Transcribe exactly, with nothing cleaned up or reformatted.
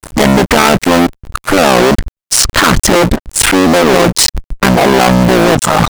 Then the guardian crowed, scattered through the woods and along the river.